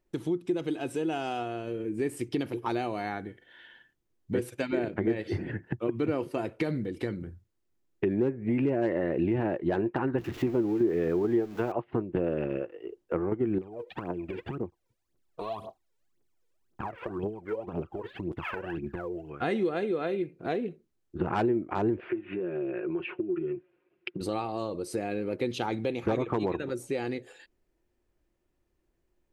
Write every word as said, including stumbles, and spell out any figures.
تفوت كده في الاسئله زي السكينه في الحلاوه يعني. بس تمام الحاجات ماشي. ربنا يوفقك، كمل كمل. الناس دي ليها ليها يعني، انت عندك ستيفن ويل- ويليام ده اصلا، ده الراجل اللي هو بتاع انجلترا. اه عارفه اللي هو بيقعد على كرسي متحرك ده، و- ايوه ايوه ايوه ايوه. ده عالم عالم فيزياء مشهور يعني. بصراحه اه، بس يعني ما كانش عجباني ده حاجه رقم فيه كده، أربعة. بس يعني.